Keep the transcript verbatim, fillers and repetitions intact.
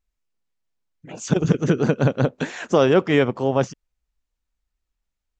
そうそうそうそう、よく言えば香ばしい。